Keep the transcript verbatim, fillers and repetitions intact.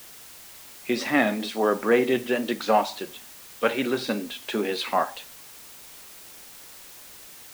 His hands were abraded and exhausted, but he listened to his heart.